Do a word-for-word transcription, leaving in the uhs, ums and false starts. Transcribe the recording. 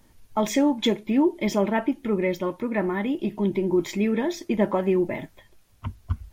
El seu objectiu és el ràpid progrés del programari i continguts lliures i de codi obert.